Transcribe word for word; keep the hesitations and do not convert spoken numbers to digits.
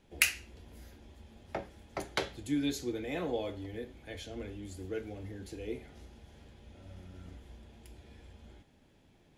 To do this with an analog unit, actually I'm going to use the red one here today.